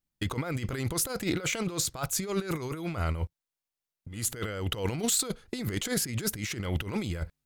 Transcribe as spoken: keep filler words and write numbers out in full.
i comandi preimpostati lasciando spazio all'errore umano. mister Autonomous invece si gestisce in autonomia